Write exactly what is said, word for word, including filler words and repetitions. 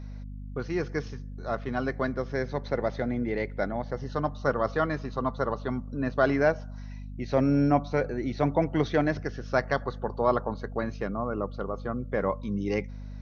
Pues sí, es que sí, a final de cuentas es observación indirecta, ¿no? O sea, sí son observaciones y son observaciones válidas y son, obse- y son conclusiones que se saca pues por toda la consecuencia, ¿no? De la observación, pero indirecta.